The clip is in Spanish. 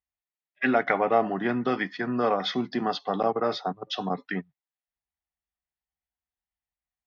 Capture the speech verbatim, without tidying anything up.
Él acabará muriendo diciendo las últimas palabras a Nacho Martín.